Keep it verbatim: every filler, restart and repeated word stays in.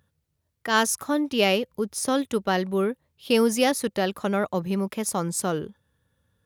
কাঁচখন তিয়াই উচ্ছল টোপালবোৰ সেউজীয়া চোতালখনৰ অভিমুখে চঞ্চল